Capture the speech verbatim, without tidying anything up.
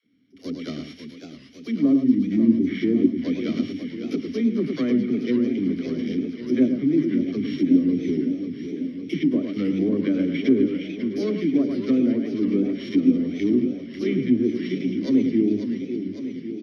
Podcast. We'd love you to use and share this podcast, but please refrain from editing the content without permission from Studio Hill. If you'd like to know more about our church, or if you'd like to donate to the work of Studio Hill, please visit city on a hill